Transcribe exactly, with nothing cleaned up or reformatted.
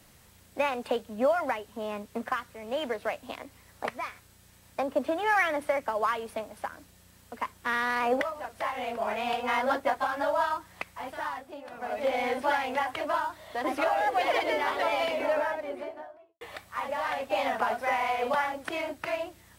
Then take your right hand and clap your neighbor's right hand, like that. Then continue around a circle while you sing the song. Okay. I woke up Saturday morning, I looked up on the wall. I saw a team of roaches playing basketball. The score was ten to nothing, the roaches in the lead. I got a can of bug spray, one, two, three.